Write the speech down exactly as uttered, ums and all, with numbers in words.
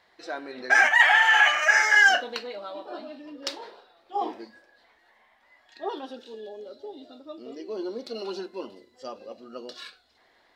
Sa amin din. Tubig ko yung hawak ko. Tubig. Oh, nasa cellphone mo na ito. Hindi ko, gamitin mo ang cellphone. Sa upload ako.